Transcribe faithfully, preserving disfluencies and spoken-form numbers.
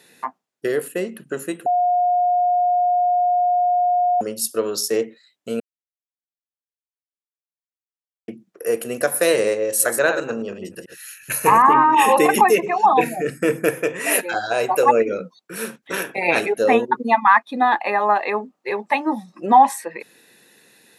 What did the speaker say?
Perfeito, perfeito. Isso para você em é que nem café, é sagrado na minha vida. Ah, Tem tem outra que coisa ter. que eu amo. Sério, Ah, então aí, ó. exatamente. Ah, É, eu tenho então a minha máquina, ela eu eu tenho nossa